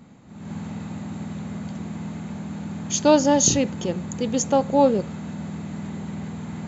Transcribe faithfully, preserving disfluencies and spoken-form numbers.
что за ошибки ты бестолковик